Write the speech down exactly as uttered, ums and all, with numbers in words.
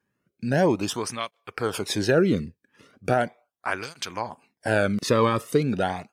No, this was not a perfect cesarean, but I learned a lot. Um, so I think that